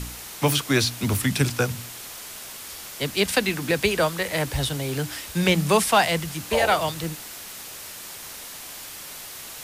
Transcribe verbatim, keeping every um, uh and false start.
Hvorfor skulle jeg sætte den på flytilstand? Et, fordi du bliver bedt om det af personalet. Men hvorfor er det, de beder dig om det?